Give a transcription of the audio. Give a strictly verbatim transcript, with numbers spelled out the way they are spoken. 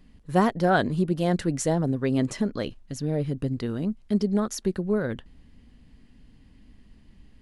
That done, he began to examine the ring intently, as Mary had been doing, and did not speak a word.